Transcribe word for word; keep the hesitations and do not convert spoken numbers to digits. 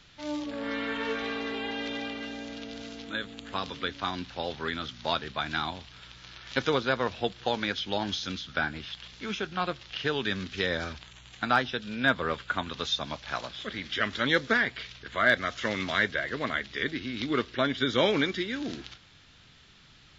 They've probably found Paul Verino's body by now. If there was ever hope for me, it's long since vanished. You should not have killed him, Pierre. And I should never have come to the Summer Palace. But he jumped on your back. If I had not thrown my dagger when I did, he, he would have plunged his own into you.